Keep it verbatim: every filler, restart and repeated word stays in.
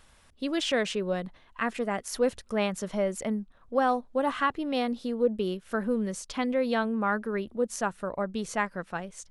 He was sure she would, after that swift glance of his, and, well, what a happy man he would be for whom this tender young Marguerite would suffer or be sacrificed.